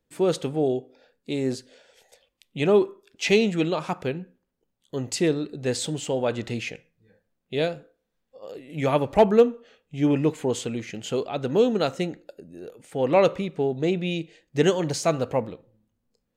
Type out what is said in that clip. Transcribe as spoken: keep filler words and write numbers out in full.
First of all is, you know, change will not happen until there's some sort of agitation. Yeah? yeah? Uh, you have a problem, you will look for a solution. So at the moment, I think for a lot of people, maybe they don't understand the problem.